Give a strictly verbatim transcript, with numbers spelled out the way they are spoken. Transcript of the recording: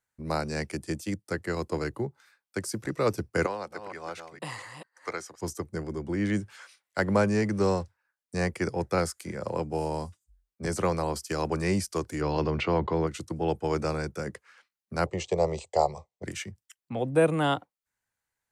má nejaké deti takéhoto veku, tak si pripravte pero na tie prihlášky, ktoré sa postupne budú blížiť. Ak má niekto nejaké otázky alebo nezrovnalosti alebo neistoty ohľadom čohokoľvek, čo tu bolo povedané, tak napíšte nám ich kam, Ríši. Moderna